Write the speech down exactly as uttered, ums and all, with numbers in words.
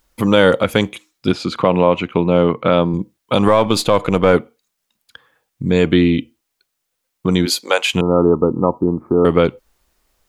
from there, I think this is chronological now. Um, and Rob was talking about maybe when he was mentioning earlier about not being sure about